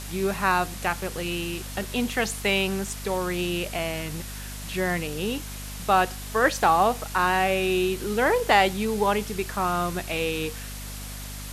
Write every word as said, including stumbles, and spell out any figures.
You have definitely an interesting story and journey. But first off, I learned that you wanted to become a